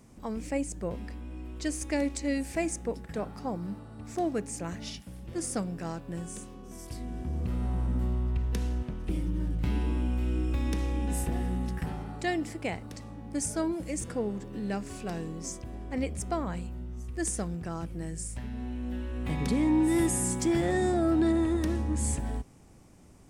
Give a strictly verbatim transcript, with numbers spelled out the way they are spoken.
On Facebook, just go to facebook.com forward slash The Song Gardeners. Don't forget, the song is called Love Flows, and it's by The Song Gardeners. And in this stillness